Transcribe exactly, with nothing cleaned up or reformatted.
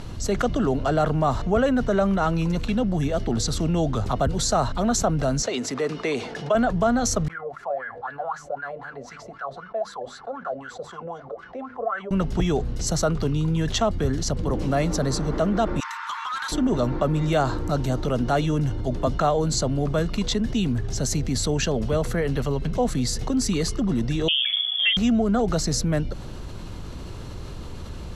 Sa ikatulong alarma, walay natalang naangin nga kinabuhi atol sa sunog. Apan usa ang nasamdan sa insidente. Bana-bana sa Bureau of Fire, anawas sa nine hundred sixty thousand pesos ang danyo sa sunog. Temporaryong nagpuyo sa Santo Niño Chapel sa Purok nine sa Naisugutang Dapit sunugang pamilya nga gihaturan dayon og pagkaon sa mobile kitchen team sa City Social Welfare and Development Office kun C S W D O. Gihimo na og assessment